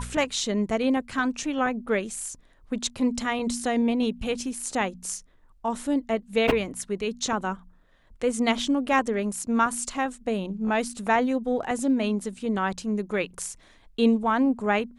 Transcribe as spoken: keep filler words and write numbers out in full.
reflection that in a country like Greece, which contained so many petty states, often at variance with each other, these national gatherings must have been most valuable as a means of uniting the Greeks in one great